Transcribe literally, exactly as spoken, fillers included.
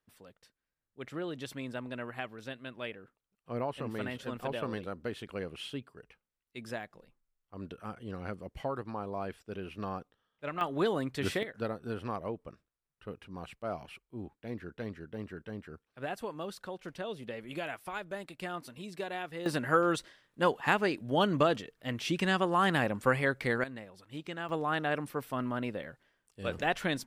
conflict, which really just means I'm going to have resentment later. Oh, it also means it also means I basically have a secret. Exactly. I'm, I, you know, I have a part of my life that is not that I'm not willing to this, share. That, I, that is not open to to my spouse. Ooh, danger, danger, danger, danger. That's what most culture tells you, David. You got to have five bank accounts, and he's got to have his and hers. No, have a one budget, and she can have a line item for hair care and nails, and he can have a line item for fun money there. Yeah. But that trans